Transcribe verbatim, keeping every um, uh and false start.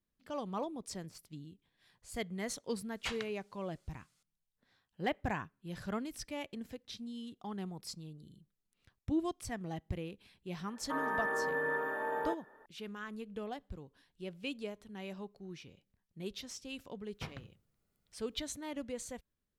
týkalo malomocenství, se dnes označuje jako lepra. Lepra je chronické infekční onemocnění. Původcem lepry je Hansenův bacil. To, že má někdo lepru, je vidět na jeho kůži, nejčastěji v obličeji. V současné době se